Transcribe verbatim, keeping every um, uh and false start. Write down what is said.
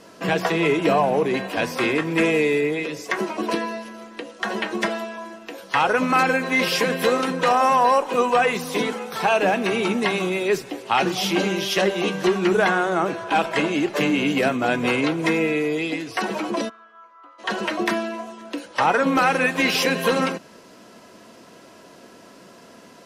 کسی یاری کسی نیست، هر مردی شتردار ویسی قرنی نیست، هر شیشه گل رنگ حقیقی یمنی نیست، هر مردی شتردار